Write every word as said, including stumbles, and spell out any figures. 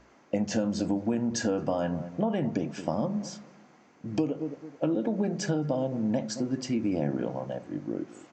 in terms of a wind turbine, not in big farms, but a little wind turbine next to the T V aerial on every roof.